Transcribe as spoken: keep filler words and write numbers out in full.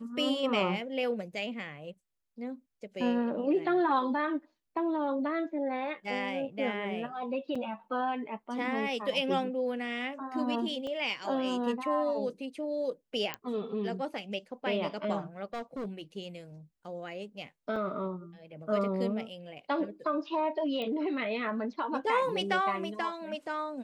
ปีแหมอ๋อเร็วเหมือนใจหายเนอะจะไปเอออุ้ยมีอะไรต้องลองบ้างต้องลองบ้างฉันแล้วเอได้อได้ เผื่อมันรอดได้กินแอปเปิลแอปเปิลใช่ไทยขาตัวเองลองยดีดูนะเออคือวิธีนี้แหละเอาเออไอ้ทิชได้ชู่ทิชชู่เปียกอืมอืมแล้วก็ใส่เม็ดเข้าไปเปียกอ่ะในกระป๋องแล้วก็คลุมอีกทีหนึ่งเอาไว้เนี่ยเออเออเออเดี๋ยวมันเออก็จะขึ้นมาเองแหละต้องแล้วต้องแช่ตู้เย็นด้วยไหมอ่ะมันชอบไม่อากาศเย็นในต้องไม่ต้องการไม่ต้องงอกไหมไม่ต้อง